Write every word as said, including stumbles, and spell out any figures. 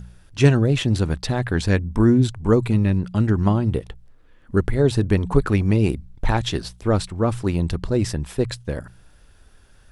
Generations of attackers had bruised, broken, and undermined it. Repairs had been quickly made, patches thrust roughly into place and fixed there.